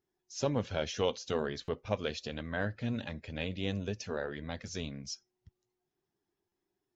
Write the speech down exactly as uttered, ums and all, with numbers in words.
Some of her short stories were published in American and Canadian literary magazines.